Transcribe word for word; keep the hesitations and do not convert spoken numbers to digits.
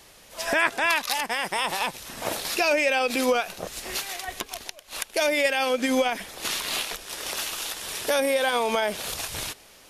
Go ahead on, do what? Go ahead on, do what? Go ahead on, man.